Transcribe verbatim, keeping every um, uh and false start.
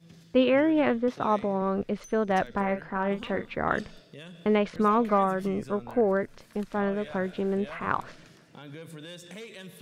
The area of this oblong is filled up by a crowded churchyard and a small garden or court in front of the clergyman's house. I'm good for this. Hey, and